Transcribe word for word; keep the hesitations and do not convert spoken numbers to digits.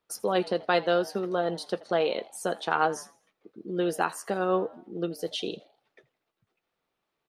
exploited by those who learned to play it, such as Luzasco Luzachi.